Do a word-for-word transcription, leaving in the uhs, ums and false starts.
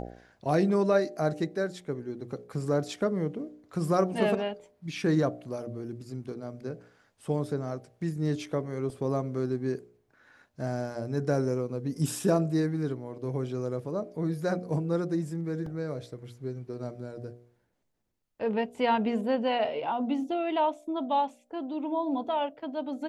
Aynı olay erkekler çıkabiliyordu. ka- Kızlar çıkamıyordu. Kızlar bu sefer Evet. bir şey yaptılar böyle bizim dönemde. Son sene artık biz niye çıkamıyoruz falan böyle bir eee, ne derler ona bir isyan diyebilirim orada hocalara falan. O yüzden onlara da izin verilmeye başlamıştı benim dönemlerde. Evet ya bizde de ya bizde öyle aslında baskı durum olmadı. Arkada